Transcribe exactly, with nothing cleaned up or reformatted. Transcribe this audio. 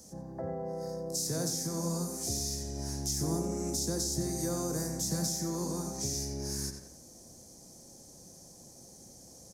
چشوش چون چش یارن چشوش